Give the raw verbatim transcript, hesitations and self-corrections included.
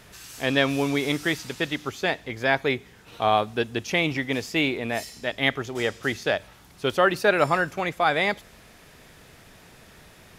And then when we increase it to fifty percent, exactly uh, the, the change you're going to see in that, that amperes that we have preset. So it's already set at one hundred twenty-five amps.